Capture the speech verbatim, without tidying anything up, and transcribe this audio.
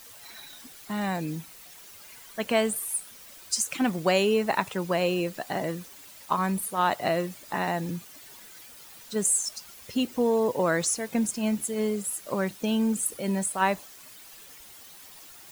um, like as just kind of wave after wave of onslaught of um, just people or circumstances or things in this life